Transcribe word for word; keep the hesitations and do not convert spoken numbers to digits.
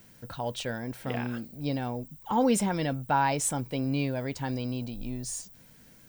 culture and from, yeah. you know, always having to buy something new every time they need to use